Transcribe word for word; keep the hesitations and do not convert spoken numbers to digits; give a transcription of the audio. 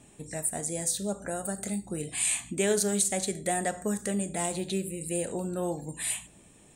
e para fazer a sua prova tranquila. Deus hoje está te dando a oportunidade de viver o novo.